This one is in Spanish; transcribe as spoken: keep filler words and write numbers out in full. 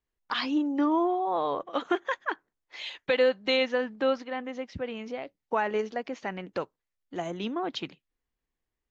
¡Ay, no! Pero de esas dos grandes experiencias, ¿cuál es la que está en el top? ¿La de Lima o Chile?